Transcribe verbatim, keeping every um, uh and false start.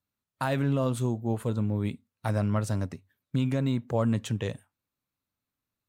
I will also go for the movie. అదనమాట సంగతి. మీకు కానీ ఈ పాడ్ నచ్చుంటే